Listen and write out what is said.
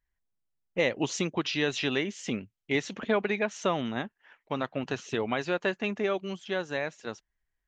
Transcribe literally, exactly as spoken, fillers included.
É, os cinco dias de lei, sim. Esse porque é obrigação, né? Quando aconteceu. Mas eu até tentei alguns dias extras.